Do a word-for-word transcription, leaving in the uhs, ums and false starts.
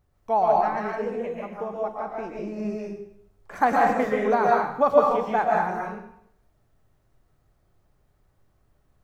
ก่อนหน้านี้ก็เห็นทำตัวปกติใครจะไปรู้ล่ะว่าเขาคิดแบบนั้น